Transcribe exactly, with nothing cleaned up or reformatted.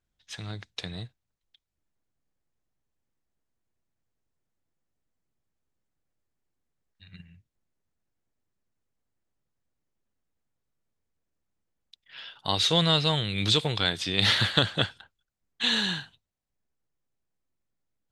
생각이 되네. 음. 아, 수원화성 무조건 가야지.